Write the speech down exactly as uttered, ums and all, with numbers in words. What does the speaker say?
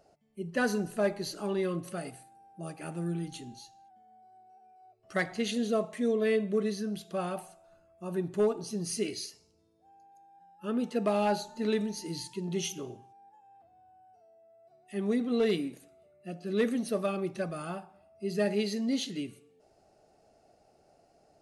It doesn't focus only on faith like other religions. Practitioners of Pure Land Buddhism's path of importance insist Amitabha's deliverance is conditional, and we believe that deliverance of Amitabha is at his initiative.